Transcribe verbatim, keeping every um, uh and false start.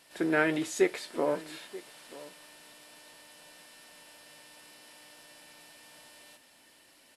to ninety-six volts.